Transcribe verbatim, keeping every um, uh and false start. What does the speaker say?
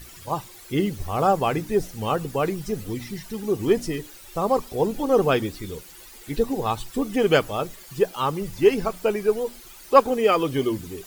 বাহ! এই ভাড়া বাড়িতে স্মার্ট বাড়ির যে বৈশিষ্ট্যগুলো রয়েছে তা আমার কল্পনার বাইরে ছিল। এটা খুব আশ্চর্যের ব্যাপার যে আমি যেই হাততালি দেব তখনই আলো জ্বলে উঠবে।